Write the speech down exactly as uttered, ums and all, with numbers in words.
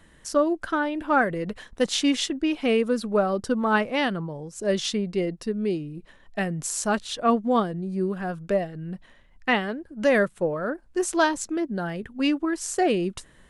so kind-hearted that she should behave as well to my animals as she did to me, and such a one you have been. And, therefore, this last midnight we were saved